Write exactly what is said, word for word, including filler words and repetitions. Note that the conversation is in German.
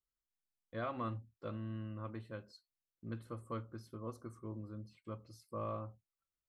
Ja, Mann, dann habe ich halt mitverfolgt, bis wir rausgeflogen sind. Ich glaube, das war